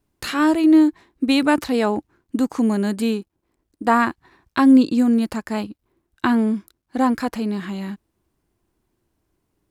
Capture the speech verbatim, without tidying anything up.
थारैनो बे बाथ्रायाव दुखु मोनो दि दा आंनि इयुननि थाखाय आं रां खाथायनो हाया।